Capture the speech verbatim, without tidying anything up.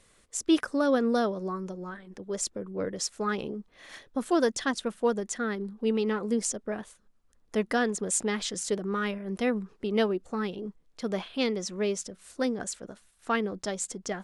Speak low and low along the line, the whispered word is flying. Before the touch, before the time, we may not lose a breath. Their guns must smash us to the mire, and there be no replying, till the hand is raised to fling us for the final dice to death.